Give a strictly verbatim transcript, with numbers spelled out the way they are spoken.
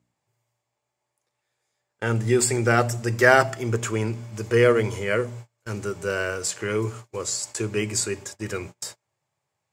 And using that, the gap in between the bearing here and the, the screw was too big, so it didn't